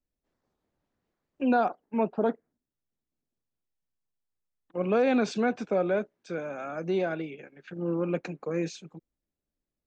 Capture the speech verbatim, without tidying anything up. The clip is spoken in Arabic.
لا ما اتفرجت. والله انا سمعت تعليقات آه، عاديه عليه، يعني فيلم بيقول لك كان كويس.